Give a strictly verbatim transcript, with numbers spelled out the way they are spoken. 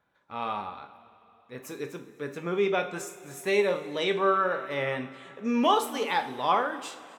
Uh it's a, it's a it's a movie about this the state of labor and mostly at large.